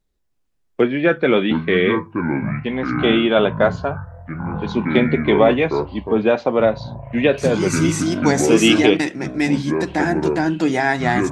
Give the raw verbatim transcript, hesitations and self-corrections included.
Pues yo ya te lo Pues yo dije, ¿eh? ya te lo Tienes que ir a la dije, casa, tienes es que urgente ir que a la vayas y pues casa. ya sabrás. Yo ya te Sí, sí, advertí, sí, pues sí, te sí, ya dije. me, me, me Pues dijiste ya tanto, sabrás. tanto, ya, Yo ya. ya